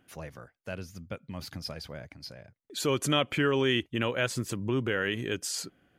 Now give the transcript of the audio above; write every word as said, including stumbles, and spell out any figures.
flavor. That is the b- most concise way I can say it. So it's not purely, you know, essence of blueberry. It's